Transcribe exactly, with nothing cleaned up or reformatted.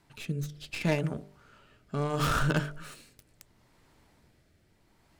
Actions channel. Uh,